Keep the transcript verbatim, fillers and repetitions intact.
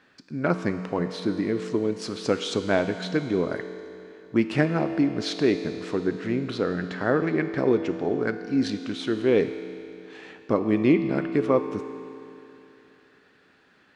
Nothing points to the influence of such somatic stimuli. We cannot be mistaken, for the dreams are entirely intelligible and easy to survey. But we need not give up the